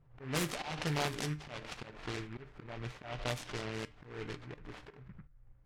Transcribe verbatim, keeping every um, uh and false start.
The Lake Acromont Insect Sector existed on the South Australian Heritage Register.